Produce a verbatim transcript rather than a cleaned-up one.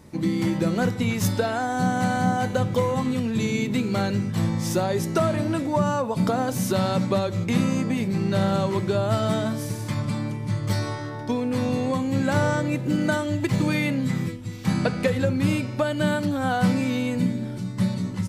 Bidang artista at ako ang iyong leading man sa istoryang nagwawakas sa pag-ibig na wagas. Puno ang langit ng bituin at kay lamig pa ng hangin.